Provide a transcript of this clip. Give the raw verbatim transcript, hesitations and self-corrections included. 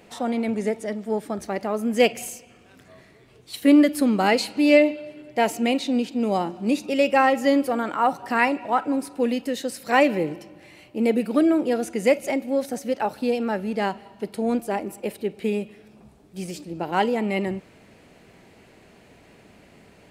schon in dem Gesetzentwurf von zweitausendsechs. Ich finde zum Beispiel, dass Menschen nicht nur nicht illegal sind, sondern auch kein ordnungspolitisches Freiwild. In der Begründung Ihres Gesetzentwurfs, das wird auch hier immer wieder betont seitens F D P, die sich Liberalien nennen,